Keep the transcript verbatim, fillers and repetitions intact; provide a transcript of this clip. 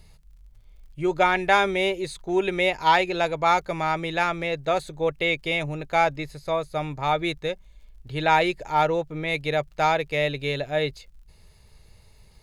युगाण्डामे इसकुलमे आगि लगबाक मामिलामे दस गोटेकेँ हुनका दिससँ सम्भावित ढिलाइक आरोपमे गिरफ्तार कयल गेल अछि।